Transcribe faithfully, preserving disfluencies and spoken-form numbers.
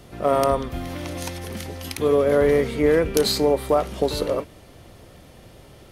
um, little area here. This little flap pulls it up.